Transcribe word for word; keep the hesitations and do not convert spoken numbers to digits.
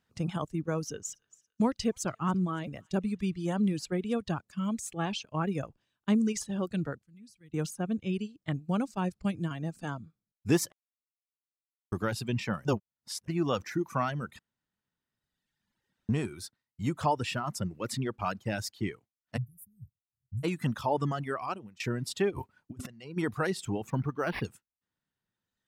Healthy roses. More tips are online at W B B M news radio dot com slash audio. I'm Lisa Hilgenberg for News Radio seven eighty and one oh five point nine F M. This Progressive Insurance. The you love true crime or news, you call the shots on what's in your podcast queue. And you can call them on your auto insurance too with the Name Your Price tool from Progressive.